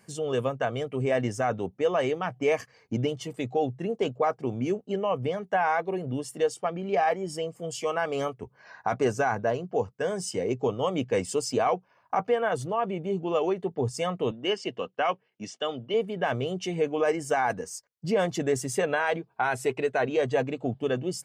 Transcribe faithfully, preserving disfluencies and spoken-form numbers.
Um levantamento realizado pela Emater identificou trinta e quatro mil e noventa agroindústrias familiares em funcionamento. Apesar da importância econômica e social, apenas nove vírgula oito por cento desse total estão devidamente regularizadas. Diante desse cenário, a Secretaria de Agricultura do Estado